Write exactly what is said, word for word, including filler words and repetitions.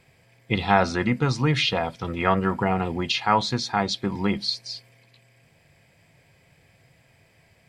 It has the deepest lift shaft on the underground and which houses high-speed lifts.